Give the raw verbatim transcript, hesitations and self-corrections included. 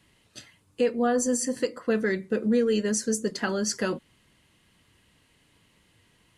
It was as if it quivered, but really this was the telescope.